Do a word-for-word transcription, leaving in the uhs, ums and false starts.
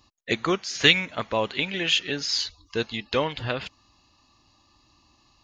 A good thing about English is that you don't have